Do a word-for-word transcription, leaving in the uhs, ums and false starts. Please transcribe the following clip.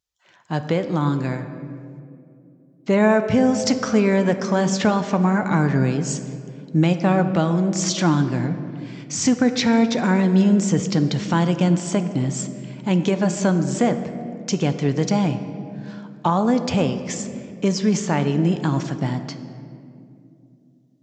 A bit longer. There are pills to clear the cholesterol from our arteries, make our bones stronger, supercharge our immune system to fight against sickness, and give us some zip to get through the day. All it takes is reciting the alphabet.